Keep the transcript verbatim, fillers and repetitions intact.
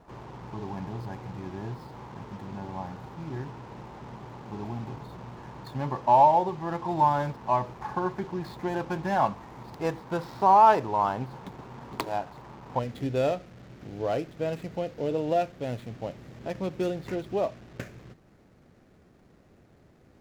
For the windows, I can do this. I can do another line here for the windows. So remember, all the vertical lines are perfectly straight up and down. It's the side lines that point to the right vanishing point or the left vanishing point. That can be buildings here as well.